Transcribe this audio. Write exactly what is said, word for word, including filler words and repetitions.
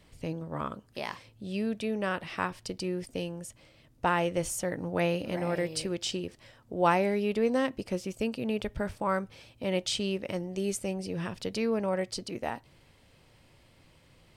thing wrong. Yeah. You do not have to do things by this certain way in right. order to achieve. Why are you doing that? Because you think you need to perform and achieve, and these things you have to do in order to do that.